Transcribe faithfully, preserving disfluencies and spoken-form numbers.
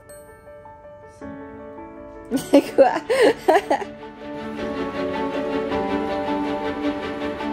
Quoi?